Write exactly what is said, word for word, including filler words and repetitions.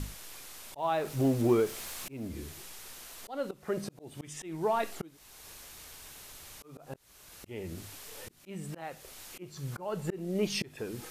I will work in you. One of the principles we see right through the over and again is that it's God's initiative